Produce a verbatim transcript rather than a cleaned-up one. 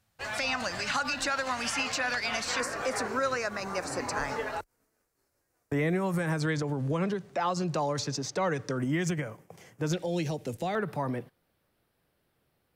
Family. We hug each other when we see each other, and it's just, it's really a magnificent time. The annual event has raised over one hundred thousand dollars since it started thirty years ago. It doesn't only help the fire department,